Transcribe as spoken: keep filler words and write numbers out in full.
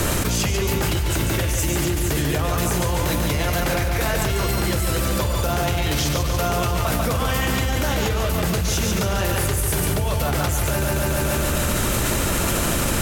Начинается суббота.